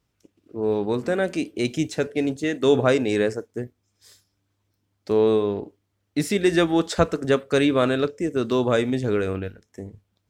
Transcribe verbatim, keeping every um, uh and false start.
वो बोलते हैं ना कि एक ही छत के नीचे दो भाई नहीं रह सकते। तो इसीलिए जब वो छत जब करीब आने लगती है तो दो भाई में झगड़े होने लगते हैं।